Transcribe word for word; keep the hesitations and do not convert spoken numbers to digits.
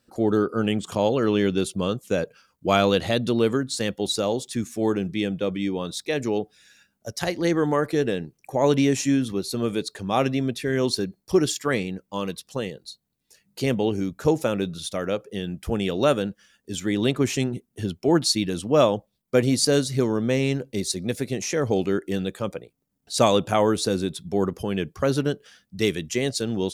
quarter earnings call earlier this month that while it had delivered sample cells to Ford and B M W on schedule, a tight labor market and quality issues with some of its commodity materials had put a strain on its plans. Campbell, who co-founded the startup in twenty eleven, is relinquishing his board seat as well, but he says he'll remain a significant shareholder in the company. Solid Power says its board-appointed president, David Jansen, will